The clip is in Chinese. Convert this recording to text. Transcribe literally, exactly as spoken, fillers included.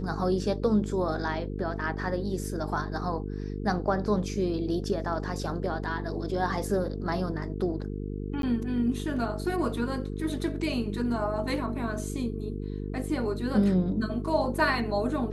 然后一些动作来表达他的意思的话，然后让观众去理解到他想表达的，我觉得还是蛮有难度的。嗯嗯，是的，所以我觉得就是这部电影真的非常非常细腻，而且我觉得它能够在某种